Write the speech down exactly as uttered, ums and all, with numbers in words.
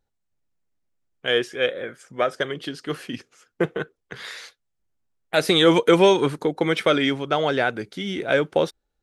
É, esse- é- é basicamente isso que eu fiz. Assim, eu, vou- eu vou, eu- como eu te falei, eu vou dar uma olhada aqui, aí eu posso